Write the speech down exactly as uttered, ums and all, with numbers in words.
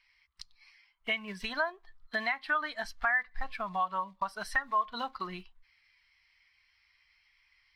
In New Zealand, the naturally aspired petrol model was assembled locally.